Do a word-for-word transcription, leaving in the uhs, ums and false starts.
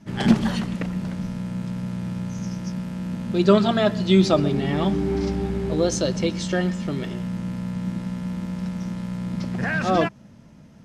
Wait, don't tell me I have to do something now. Alyssa, take strength from me. Oh.